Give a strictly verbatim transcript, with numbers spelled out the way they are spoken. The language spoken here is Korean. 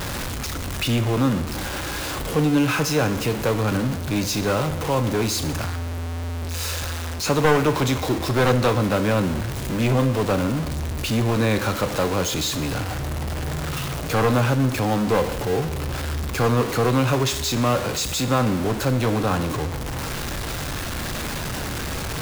비혼은 혼인을 하지 않겠다고 하는 의지가 포함되어 있습니다. 사도 바울도 굳이 구, 구별한다고 한다면 미혼보다는 비혼에 가깝다고 할 수 있습니다. 결혼을 한 경험도 없고 결혼, 결혼을 하고 싶지만, 싶지만 못한 경우도 아니고